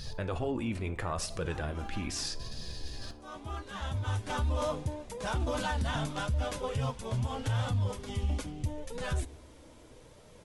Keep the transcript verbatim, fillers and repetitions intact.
and the whole evening cost but a dime apiece.